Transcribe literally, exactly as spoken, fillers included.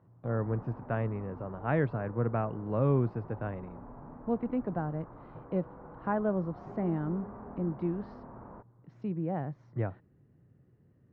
or when cystathionine is on the higher side, what about low cystathionine? Well, if you think about it, if high levels of SAM induce C B S, yeah.